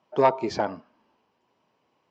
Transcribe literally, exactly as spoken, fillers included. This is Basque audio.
tuak izan.